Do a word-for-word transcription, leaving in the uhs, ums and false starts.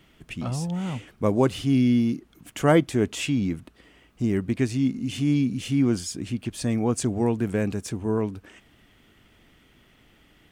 piece. Oh, wow. But what he tried to achieve here, because he he he was he kept saying, well, it's a world event, it's a world